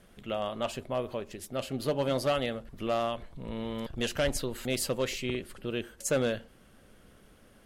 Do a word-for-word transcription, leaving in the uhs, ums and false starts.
dla naszych małych ojczyzn. Naszym zobowiązaniem dla mm, mieszkańców miejscowości, w których chcemy